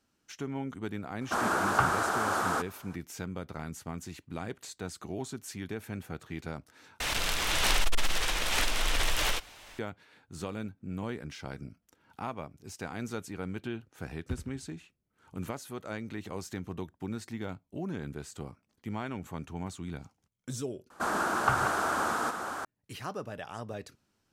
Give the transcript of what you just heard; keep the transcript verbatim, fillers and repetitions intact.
Abstimmung über den Einstieg eines Investors vom elften Dezember dreiundzwanzig bleibt das große Ziel der Fanvertreter. Sollen neu entscheiden. Aber ist der Einsatz ihrer Mittel verhältnismäßig? Und was wird eigentlich aus dem Produkt Bundesliga ohne Investor? Die Meinung von Thomas Wieler. So. Ich habe bei der Arbeit